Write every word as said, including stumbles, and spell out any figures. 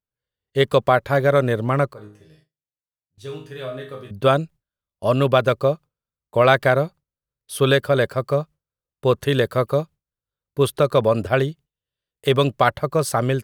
ଏକ ପାଠାଗାର ନିର୍ମାଣ କରିଥିଲେ, ଯେଉଁଥିରେ ଅନେକ ବିଦ୍ୱାନ୍, ଅନୁବାଦକ, କଳାକାର, ସୁଲେଖ ଲେଖକ, ପୋଥି ଲେଖକ, ପୁସ୍ତକ ବନ୍ଧାଳୀ ଏବଂ ପାଠକ ସାମିଲ